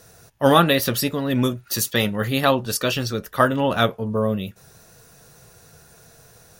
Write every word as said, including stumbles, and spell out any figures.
Ormonde subsequently moved to Spain, where he held discussions with Cardinal Alberoni.